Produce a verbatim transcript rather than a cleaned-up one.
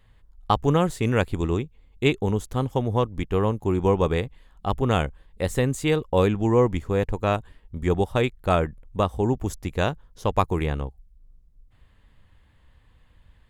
আপোনাৰ চিন ৰাখিবলৈ এই অনুষ্ঠানসমূহত বিতৰণ কৰিবৰ বাবে আপোনাৰ এচেঞ্চিয়েল অইলবোৰৰ বিষয়ে থকা ব্যৱসায়িক কাৰ্ড বা সৰু পুস্তিকা ছপা কৰি আনক।